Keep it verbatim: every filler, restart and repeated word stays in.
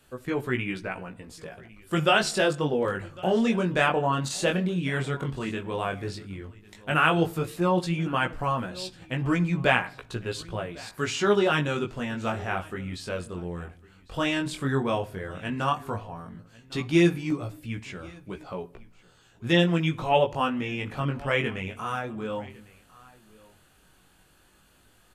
Feel free to use that one instead. For thus says the Lord, only when Babylon's seventy years are completed will I visit you, and I will fulfill to you my promise, and bring you back to this place. For surely I know the plans I have for you, says the Lord, plans for your welfare and not for harm, to give you a future with hope. Then when you call upon me and come and pray to me, I will